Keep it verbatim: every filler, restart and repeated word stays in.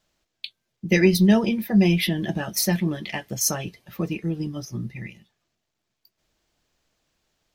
There is no information about settlement at the site for the early Muslim period.